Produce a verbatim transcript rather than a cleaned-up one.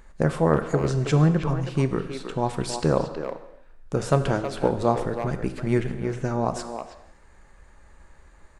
Therefore it was enjoined upon the Hebrews to offer still, though sometimes what was offered might be commuted, as thou askest.